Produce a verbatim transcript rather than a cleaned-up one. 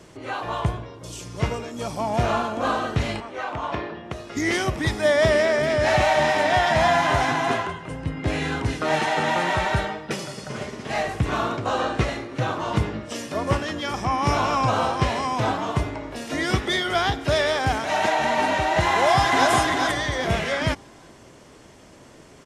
Your home. Trouble in your home. Trouble in your home. He'll be there. He'll be there. When there's trouble in your home. Trouble in your home. He'll be right there. Oh, yes, he will.